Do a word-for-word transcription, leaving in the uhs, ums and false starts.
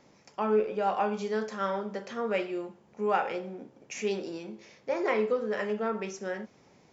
ori~ your original town the town where you grew up and train in then like you go to the underground basement